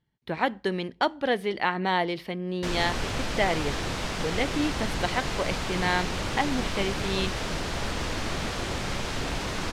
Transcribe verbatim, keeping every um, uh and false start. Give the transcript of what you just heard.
تعد من أبرز الأعمال الفنية في التاريخ، والتي تستحق اهتمام المحترفين